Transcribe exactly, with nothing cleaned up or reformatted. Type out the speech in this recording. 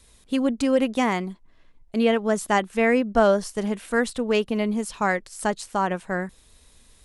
He would do it again, and yet it was that very boast that had first awakened in his heart such thought of her.